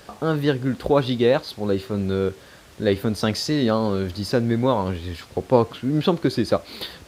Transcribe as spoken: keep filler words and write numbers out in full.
un virgule trois gigahertz pour l'iPhone euh, l'iPhone cinq C, hein, je dis ça de mémoire, hein, je, je crois pas, que, il me semble que c'est ça.